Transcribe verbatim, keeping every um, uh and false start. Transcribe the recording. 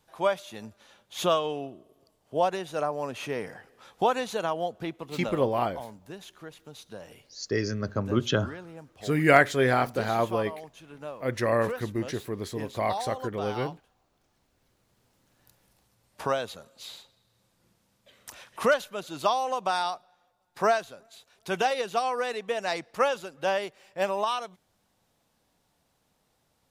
Question. So what is it I want to share? What is it I want people to Keep know it alive. on this Christmas day? Stays in the kombucha. Really so you actually have to have like to a jar of Christmas kombucha for this little cocksucker to live in? Presents. Christmas is all about presents. Today has already been a present day, and a lot of